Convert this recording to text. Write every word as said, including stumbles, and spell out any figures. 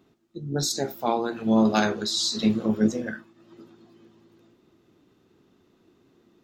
It must have fallen while I was sitting over there.